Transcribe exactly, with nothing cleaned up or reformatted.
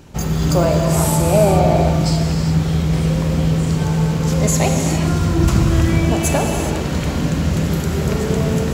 Good, sit. This way. Let's go.